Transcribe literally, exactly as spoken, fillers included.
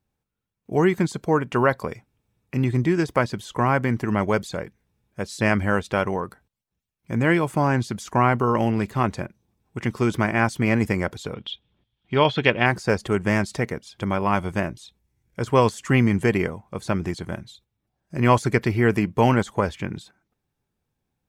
Or you can support it directly, and you can do this by subscribing through my website at sam harris dot org. And there you'll find subscriber-only content, which includes my Ask Me Anything episodes. You also get access to advance tickets to my live events, as well as streaming video of some of these events. And you also get to hear the bonus questions